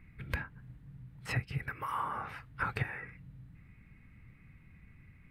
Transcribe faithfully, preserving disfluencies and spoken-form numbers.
taking them off. Okay.